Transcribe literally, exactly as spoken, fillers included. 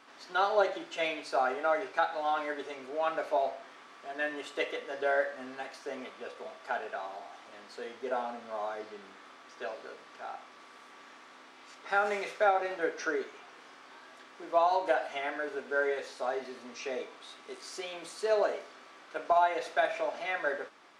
It's not like you chainsaw, you know, you're cutting along, everything's wonderful, and then you stick it in the dirt, and the next thing it just won't cut at all. And so you get on and ride, and still doesn't cut. Pounding a spout into a tree. We've all got hammers of various sizes and shapes. It seems silly to buy a special hammer to